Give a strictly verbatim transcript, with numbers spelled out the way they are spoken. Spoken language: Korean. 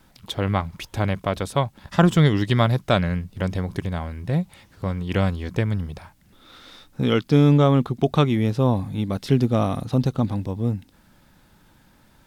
절망, 비탄에 빠져서 하루 종일 울기만 했다는 이런 대목들이 나오는데 그건 이러한 이유 때문입니다. 열등감을 극복하기 위해서 이 마틸드가 선택한 방법은